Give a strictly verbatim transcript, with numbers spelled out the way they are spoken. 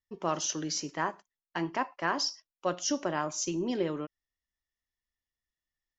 L'import sol·licitat en cap cas pot superar els cinc mil euros.